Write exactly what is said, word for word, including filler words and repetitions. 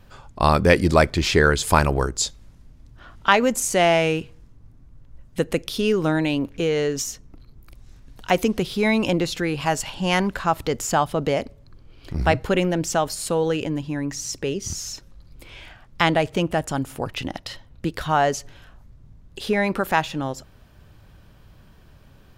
uh, that you'd like to share as final words? I would say that the key learning is, I think the hearing industry has handcuffed itself a bit mm-hmm. by putting themselves solely in the hearing space. And I think that's unfortunate, because hearing professionals